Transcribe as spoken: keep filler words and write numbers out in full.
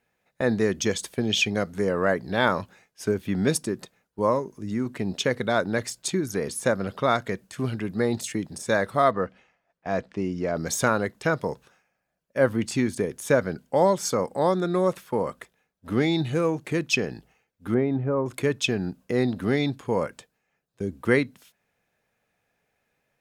and they're just finishing up there right now. So if you missed it, well, you can check it out next Tuesday at seven o'clock at two hundred Main Street in Sag Harbor at the uh, Masonic Temple. Every Tuesday at seven. Also on the North Fork, Green Hill Kitchen. Green Hill Kitchen in Greenport. The great